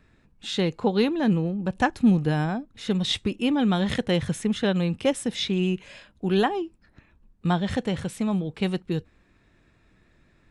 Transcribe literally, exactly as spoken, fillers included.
שקוראים לנו בתת מודע, שמשפיעים על מערכת היחסים שלנו עם כסף, שהיא אולי מערכת היחסים המורכבת ביותר.